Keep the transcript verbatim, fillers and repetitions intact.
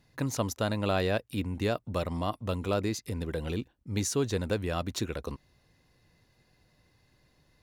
കിഴക്കൻ സംസ്ഥാനങ്ങളായ India, Burma, Bangladesh എന്നിവിടങ്ങളിൽ മിസോ ജനത വ്യാപിച്ചുകിടക്കുന്നു.